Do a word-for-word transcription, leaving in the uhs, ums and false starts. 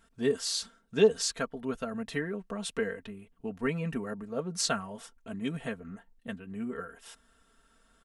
This, this, coupled with our material prosperity, will bring into our beloved South a new heaven and a new earth.